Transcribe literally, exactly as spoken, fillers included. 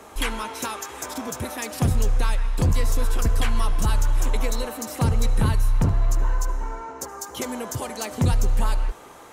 My chop, stupid bitch, I ain't trust no die. Don't get switched trying to come on my block. It get lit from sliding with dots. Came in the party like who got the block.